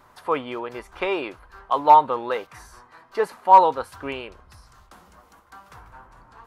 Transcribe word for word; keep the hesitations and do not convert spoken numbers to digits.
for you in his cave along the lakes. Just follow the screams.